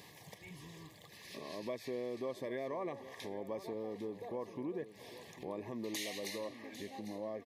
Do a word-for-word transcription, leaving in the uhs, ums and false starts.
بس دا سریع راله و بس کار شروع ده و الحمدلله بس دا یکم مواد